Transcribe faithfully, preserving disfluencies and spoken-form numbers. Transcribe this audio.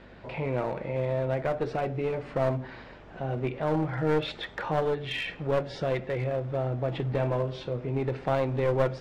Volcano, and I got this idea from uh, the Elmhurst College website. They have uh, a bunch of demos, so if you need to find their website